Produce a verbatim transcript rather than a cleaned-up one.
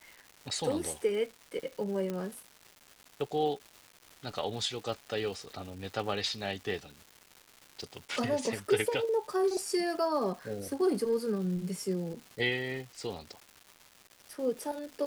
あ、そうなんだ。どうしてって思います。そこ、なんか面白かった要素、あの、ネタバレしない程度に、ちょっとプあ、レなんか伏線ゼンというか。の回収がおう。すごい上手なんですよ。ええー、そうなんだ。そう、ちゃんと